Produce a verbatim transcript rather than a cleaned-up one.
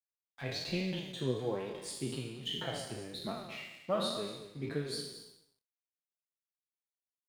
I tend to avoid speaking to customers much, mostly because